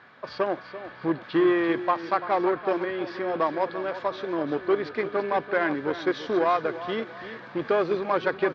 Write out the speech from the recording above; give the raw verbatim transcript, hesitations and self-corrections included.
Porque passar calor também em cima da moto não é fácil não. O motor esquentando na perna e você suado aqui, então às vezes uma jaqueta